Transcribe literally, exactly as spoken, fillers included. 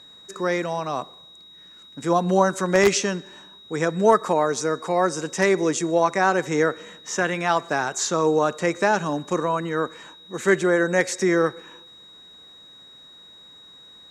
grade on up. If you want more information, we have more cards. There are cards at a table as you walk out of here setting out that. So uh, take that home, put it on your refrigerator next to your